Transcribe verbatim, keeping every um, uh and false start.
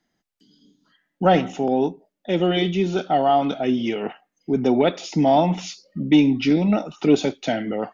Rainfall averages around a year, with the wettest months being June through September.